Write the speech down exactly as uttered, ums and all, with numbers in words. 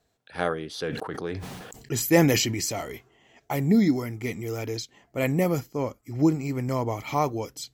Harry said quickly. It's them that should be sorry. I knew you weren't getting your letters, but I never thought you wouldn't even know about Hogwarts.